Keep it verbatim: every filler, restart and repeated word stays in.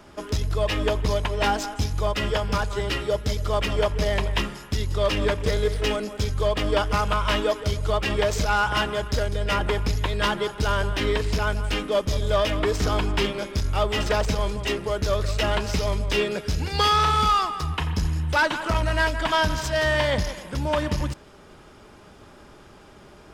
Pick up your cutlass, pick up your machete, you pick up your pen. Pick up your telephone, pick up your hammer, and you pick up your saw, and you turn in at the in at the plantation. Figure build up with something. I wish I something production, something. Move! Five crown and come and say, the more you put.